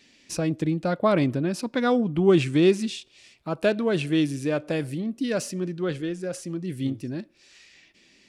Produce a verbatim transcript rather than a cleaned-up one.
sai em trinta a quarenta, né? É só pegar o duas vezes, até duas vezes é até vinte e acima de duas vezes é acima de vinte, né?